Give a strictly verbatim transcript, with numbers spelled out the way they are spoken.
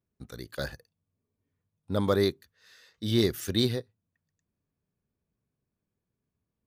طریقہ ہے۔ نمبر ایک، یہ فری ہے۔